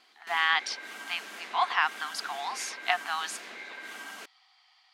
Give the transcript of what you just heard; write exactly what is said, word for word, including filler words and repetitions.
that they, we both have those goals and those